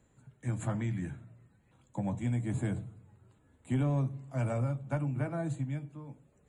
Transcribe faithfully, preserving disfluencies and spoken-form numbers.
en familia, como tiene que ser. Quiero agradar, dar un gran agradecimiento